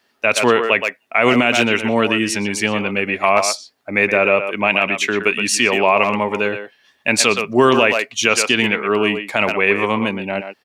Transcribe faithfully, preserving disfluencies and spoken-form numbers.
That's, That's where, where like, like I would I imagine, imagine there's more of these in New Zealand than maybe Haas. I made that up. It might not be true, but you see a lot of them over there. And so we're like just getting the early kind of wave of them in the United